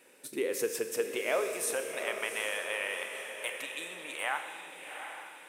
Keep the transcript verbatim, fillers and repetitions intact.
Det, altså, så, så det er jo ikke sådan, at, man, øh, at det egentlig er